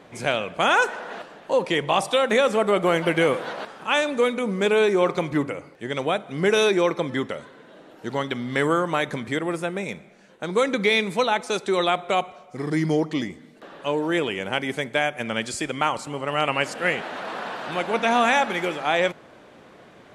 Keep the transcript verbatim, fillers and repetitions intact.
help, huh? Okay, bastard, here's what we're going to do. I am going to mirror your computer. You're going to what? Mirror your computer. You're going to mirror my computer? What does that mean? I'm going to gain full access to your laptop remotely. Oh, really? And how do you think that? And then I just see the mouse moving around on my screen. I'm like, what the hell happened? He goes, I have